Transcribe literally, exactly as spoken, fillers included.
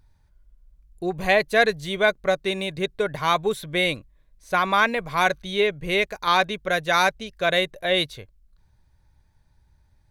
उभयचर जीवक प्रतिनिधित्व ढाबुस बेङ, सामान्य भारतीय भेक आदि प्रजाति करैत अछि।